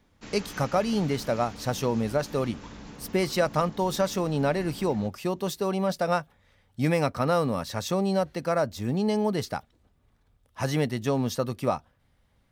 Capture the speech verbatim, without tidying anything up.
駅係員でしたが車掌を目指しており、スペーシア担当車掌になれる日を目標としておりましたが、夢が叶うのは車掌になってからじゅうにねんごでした。初めて乗務した時は